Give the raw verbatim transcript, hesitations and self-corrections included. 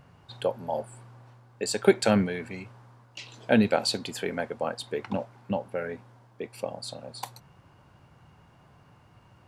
dot mov. It's a QuickTime movie, only about seventy-three megabytes big, not, not very big file size.